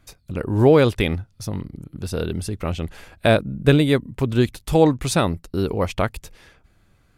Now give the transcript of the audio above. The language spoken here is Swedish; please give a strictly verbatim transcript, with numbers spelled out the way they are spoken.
eller royaltyn som vi säger i musikbranschen, eh, den ligger på drygt tolv procent i årstakt.